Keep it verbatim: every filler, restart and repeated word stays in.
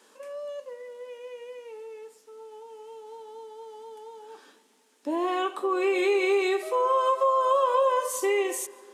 Per cui